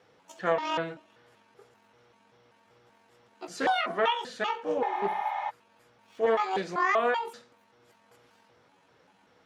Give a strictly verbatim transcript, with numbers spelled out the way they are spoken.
Come It's very simple for these lines.